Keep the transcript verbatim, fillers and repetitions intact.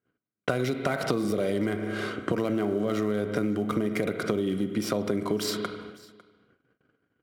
Takže takto zrejme podľa mňa uvažuje ten bookmaker, ktorý vypísal ten kurz.